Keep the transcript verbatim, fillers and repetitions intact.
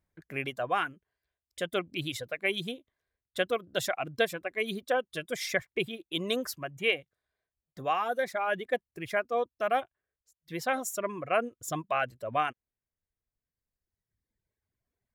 क्रीडितवान्, चतुर्भिः शतकैः, चतुर्दश अर्धशतकैः च चतुष्षष्टिः इन्निङ्ग्स् मध्ये द्वादशाधिकत्रिशतोत्तरद्विसहस्रं रन् सम्पादितवान्।